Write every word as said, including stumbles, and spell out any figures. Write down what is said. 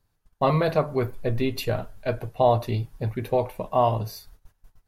I met up with Aditya at the party and we talked for hours.